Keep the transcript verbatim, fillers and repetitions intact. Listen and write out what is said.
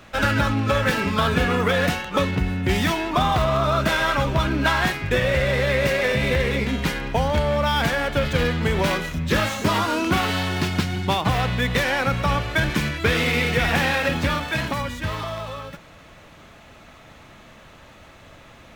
And a number in my little red book. You're more than a one-night day. All I had to take me was just one look. My heart began a thumping. Babe, you had it jumping.